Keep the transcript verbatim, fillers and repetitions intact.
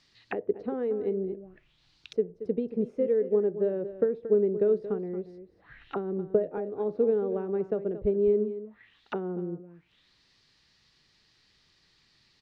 at the time, and to, to be considered one of the first women ghost hunters. Um, but I'm also going to allow myself an opinion. Um,